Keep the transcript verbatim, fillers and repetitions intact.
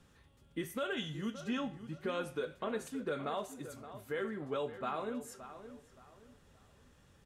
It's not a huge deal because the honestly the mouse is very well balanced.